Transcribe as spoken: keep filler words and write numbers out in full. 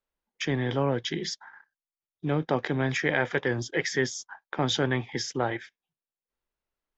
Genealogies: No documentary evidence exists concerning his life.